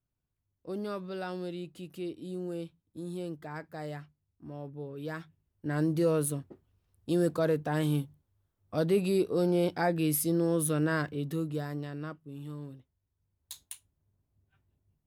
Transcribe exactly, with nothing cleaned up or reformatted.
onye ọbụla nwere ikike inwe ihe nke aka ya ma ọ bụ ya na ndị ọzọ inwekọrịta ihe. Ọ dịghị onye a ga-esi n'ụzọ na-edoghị anya napụ ihe o nwere.